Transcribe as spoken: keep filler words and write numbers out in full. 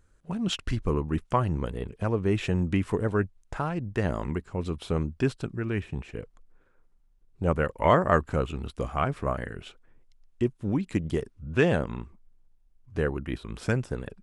Why must people of refinement and elevation be forever tied down because of some distant relationship? Now there are our cousins, the high flyers. If we could get them, there would be some sense in it.